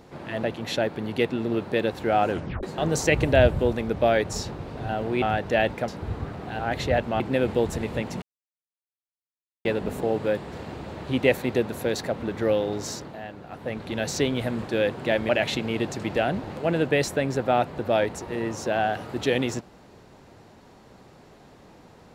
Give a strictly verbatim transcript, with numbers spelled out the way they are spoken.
and taking shape, and you get a little bit better throughout it. On the second day of building the boat, uh, we, my dad come. Uh, I actually had my, I'd never built anything together before, but he definitely did the first couple of drills, and I think, you know, seeing him do it gave me what actually needed to be done. One of the best things about the boat is uh, the journeys